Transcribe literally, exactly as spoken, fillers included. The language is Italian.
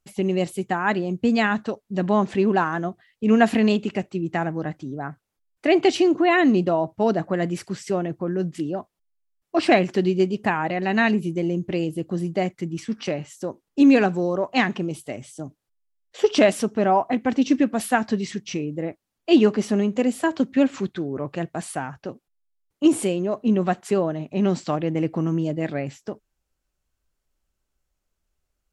universitarie, impegnato da buon friulano in una frenetica attività lavorativa. trentacinque anni dopo, da quella discussione con lo zio, ho scelto di dedicare all'analisi delle imprese cosiddette di successo il mio lavoro e anche me stesso. Successo però è il participio passato di succedere e io, che sono interessato più al futuro che al passato, insegno innovazione e non storia dell'economia del resto.